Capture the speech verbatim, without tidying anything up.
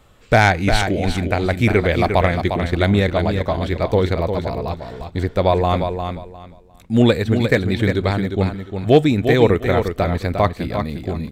pääisku onkin tällä kirveellä parempi kuin sillä miekalla, joka on sillä toisella tavalla. Niin sitten tavallaan mulle esimerkiksi itselleni syntyi vähän niin kuin Vovin teorikraftaamisen takia niin kuin